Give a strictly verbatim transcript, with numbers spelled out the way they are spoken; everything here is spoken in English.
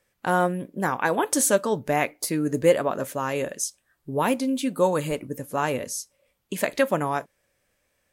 Um, now, I want to circle back to the bit about the flyers. Why didn't you go ahead with the flyers? Effective or not,